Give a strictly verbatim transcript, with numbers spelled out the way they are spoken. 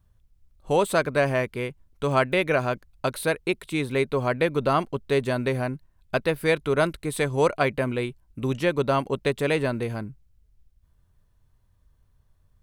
ਹੋ ਸਕਦਾ ਹੈ ਕਿ ਤੁਹਾਡੇ ਗ੍ਰਾਹਕ ਅਕਸਰ ਇੱਕ ਚੀਜ਼ ਲਈ ਤੁਹਾਡੇ ਗੁਦਾਮ ਉੱਤੇ ਜਾਂਦੇ ਹਨ ਅਤੇ ਫਿਰ ਤੁਰੰਤ ਕਿਸੇ ਹੋਰ ਆਈਟਮ ਲਈ ਦੂਜੇ ਗੁਦਾਮ ਉੱਤੇ ਚਲੇ ਜਾਂਦੇ ਹਨ।